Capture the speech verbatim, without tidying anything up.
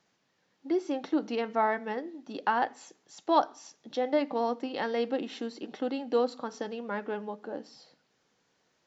these include the environment the arts sports gender equality and labour issues including those concerning migrant workers